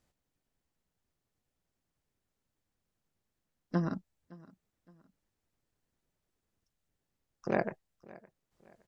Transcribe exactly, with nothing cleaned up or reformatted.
Ajá, claro.